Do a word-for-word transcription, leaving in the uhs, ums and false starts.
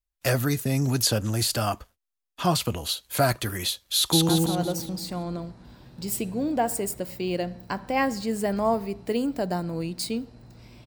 everything would suddenly stop. Hospitals, factories, schools. As salas funcionam de segunda a sexta-feira até às dezenove e trinta da noite.